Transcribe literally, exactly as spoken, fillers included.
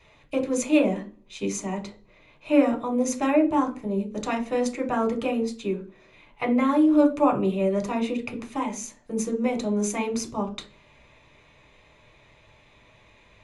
"It was here," she said, "here on this very balcony that I first rebelled against you, and now you have brought me here that I should confess and submit on the same spot.